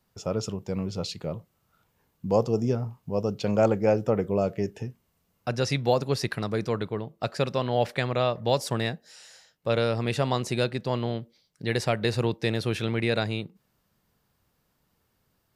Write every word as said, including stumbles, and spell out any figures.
ਸਾਰੇ ਸਰੋਤਿਆਂ ਨੂੰ ਵੀ ਸਤਿ ਸ਼੍ਰੀ ਅਕਾਲ। ਬਹੁਤ ਵਧੀਆ, ਬਹੁਤ ਚੰਗਾ ਲੱਗਿਆ ਅੱਜ ਤੁਹਾਡੇ ਕੋਲ ਆ ਕੇ ਇੱਥੇ। ਅੱਜ ਅਸੀਂ ਬਹੁਤ ਕੁਛ ਸਿੱਖਣਾ ਬਾਈ ਤੁਹਾਡੇ ਕੋਲੋਂ। ਅਕਸਰ ਤੁਹਾਨੂੰ ਆਫ ਕੈਮਰਾ ਬਹੁਤ ਸੁਣਿਆ, ਪਰ ਹਮੇਸ਼ਾ ਮਨ ਸੀਗਾ ਕਿ ਤੁਹਾਨੂੰ ਜਿਹੜੇ ਸਾਡੇ ਸਰੋਤੇ ਨੇ ਸੋਸ਼ਲ ਮੀਡੀਆ ਰਾਹੀਂ